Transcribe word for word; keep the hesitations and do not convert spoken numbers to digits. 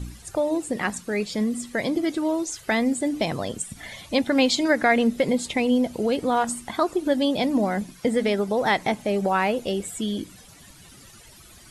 Goals and aspirations for individuals, friends, and families. Information regarding fitness training, weight loss, healthy living, and more is available at F A Y A C